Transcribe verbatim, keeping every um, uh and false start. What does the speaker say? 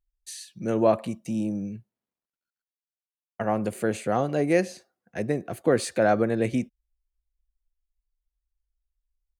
Milwaukee team around the first round, I guess. I didn't, of course, kalaban nila Heat.